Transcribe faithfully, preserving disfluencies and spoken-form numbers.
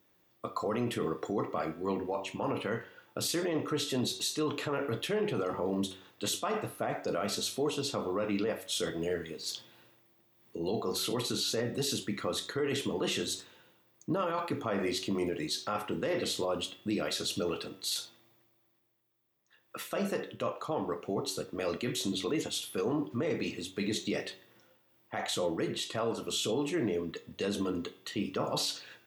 According to a report by World Watch Monitor, Assyrian Christians still cannot return to their homes despite the fact that ISIS forces have already left certain areas. Local sources said this is because Kurdish militias now occupy these communities after they dislodged the ISIS militants. Faithit dot com reports that Mel Gibson's latest film may be his biggest yet. Hacksaw Ridge tells of a soldier named Desmond T. Doss